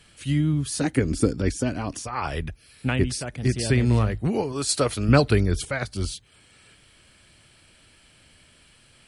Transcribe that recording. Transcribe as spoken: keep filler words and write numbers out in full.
few seconds that they sat outside, ninety it's, seconds, it yeah, seemed maybe. like, whoa, this stuff's melting as fast as